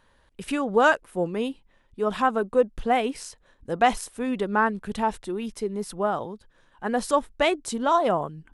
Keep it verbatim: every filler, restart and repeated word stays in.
If you'll work for me, you'll have a good place, the best food a man could have to eat in this world, and a soft bed to lie on."